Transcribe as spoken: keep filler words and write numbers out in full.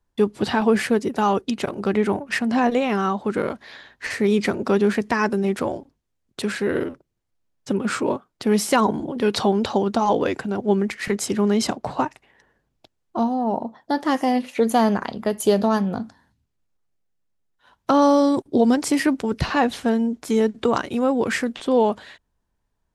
就不太会涉及到一整个这种生态链啊，或者是一整个就是大的那种，就是怎么说，就是项目，就从头到尾，可能我们只是其中的一小块。哦，那大概是在哪一个阶段呢？嗯，我们其实不太分阶段，因为我是做